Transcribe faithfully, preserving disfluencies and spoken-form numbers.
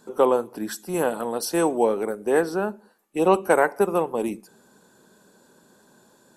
El que l'entristia en la seua grandesa era el caràcter del marit.